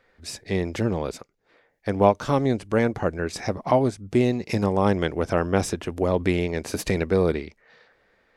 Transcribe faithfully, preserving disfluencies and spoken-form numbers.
in journalism. And while Commune's brand partners have always been in alignment with our message of well-being and sustainability,